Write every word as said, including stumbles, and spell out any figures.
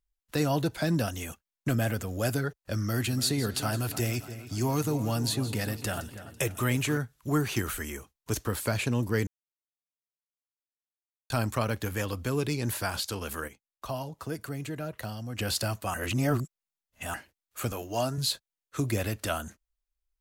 They all depend on you. No matter the weather, emergency, or time of day, you're the ones who get it done. At Grainger, we're here for you with professional-grade time product availability and fast delivery. Call, click Grainger dot com, or just stop by. Yeah, for the ones who get it done.